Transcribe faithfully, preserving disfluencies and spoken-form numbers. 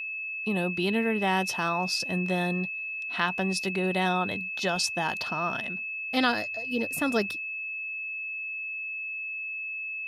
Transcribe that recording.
you know, being at her dad's house and then happens to go down at just that time. And, I, you know, it sounds like